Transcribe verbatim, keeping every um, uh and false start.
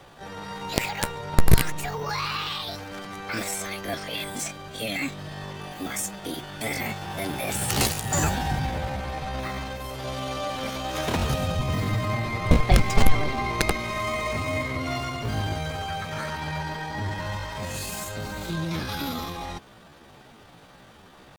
You could have walked away! The Cyberlians here must be better than this.